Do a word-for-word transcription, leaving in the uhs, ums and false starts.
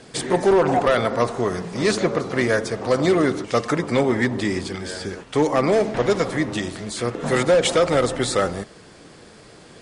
Прокурор неправильно подходит. Если предприятие планирует открыть новый вид деятельности, то оно под этот вид деятельности утверждает штатное расписание.